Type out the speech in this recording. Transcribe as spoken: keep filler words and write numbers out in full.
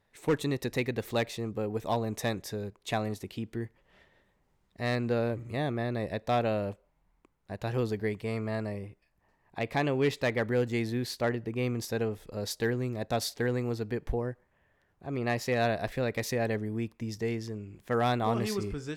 Fortunate to take a deflection, but with all intent to challenge the keeper. And uh, yeah, man, I, I thought uh, I thought it was a great game, man. I I kind of wish that Gabriel Jesus started the game instead of uh, Sterling. I thought Sterling was a bit poor. I mean, I say that, I feel like I say that every week these days. And Varane, well, honestly, he was